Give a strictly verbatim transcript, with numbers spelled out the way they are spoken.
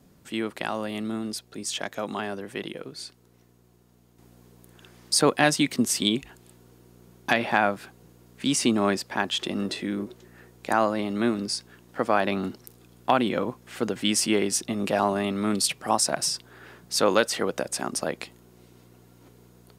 view of Galilean moons, please check out my other videos. So as you can see, I have V C noise patched into Galilean moons, providing audio for the V C As in Galilean moons to process. So let's hear what that sounds like.